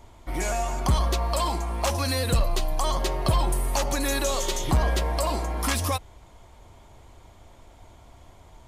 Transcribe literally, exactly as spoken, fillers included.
Yeah, uh, oh, open it up. Uh, oh, open it up. Uh, oh, crisscross.